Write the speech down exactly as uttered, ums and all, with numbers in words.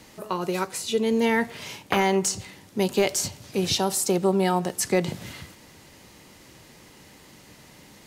all the oxygen in there and make it a shelf-stable meal that's good